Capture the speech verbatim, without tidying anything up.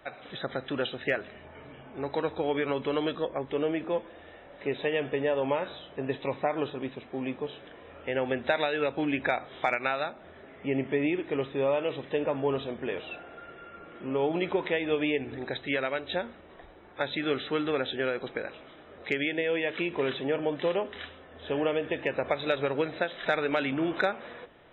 esa fractura social. No conozco gobierno autonómico, autonómico que se haya empeñado más en destrozar los servicios públicos, en aumentar la deuda pública para nada y en impedir que los ciudadanos obtengan buenos empleos. Lo único que ha ido bien en Castilla-La Mancha ha sido el sueldo de la señora de Cospedal, que viene hoy aquí con el señor Montoro, seguramente que a taparse las vergüenzas, tarde, mal y nunca,